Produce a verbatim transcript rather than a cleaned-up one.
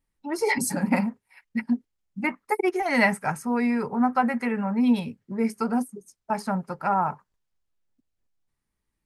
厳しいですよね。絶対できないじゃないですか。そういうお腹出てるのに、ウエスト出すファッションとか、